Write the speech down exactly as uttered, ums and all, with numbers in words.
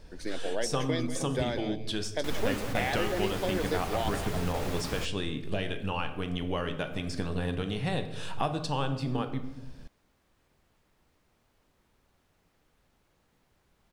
For example, right? Some, the Twins some done, people just the they, they don't want to think about a brick of a novel, especially late at night when you're worried that thing's going to land on your head. Other times you might be